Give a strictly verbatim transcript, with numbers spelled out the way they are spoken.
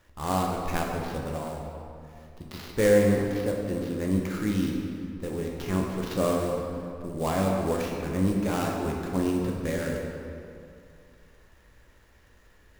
Ah, the pathos of it all. The despairing acceptance of any creed that would account for sorrow, the wild worship of any god who had claimed to bear it.